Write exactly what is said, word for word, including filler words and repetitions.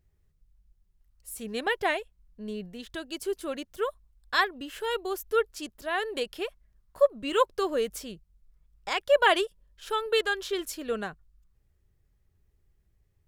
সিনেমাটায় নির্দিষ্ট কিছু চরিত্র আর বিষয়বস্তুর চিত্রায়ণ দেখে খুব বিরক্ত হয়েছি। একেবারেই সংবেদনশীল ছিল না।